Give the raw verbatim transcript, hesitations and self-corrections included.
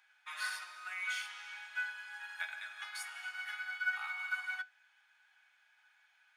Isolation, and it looks like